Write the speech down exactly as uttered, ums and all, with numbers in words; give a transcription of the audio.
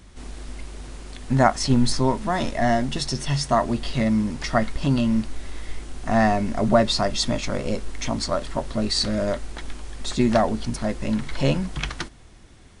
that seems to look right. Um, just to test that, we can try pinging um, a website just to make sure it translates properly. So to do that, we can type in ping